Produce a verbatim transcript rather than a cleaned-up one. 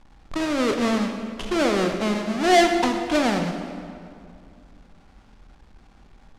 Hurry and kill and live again.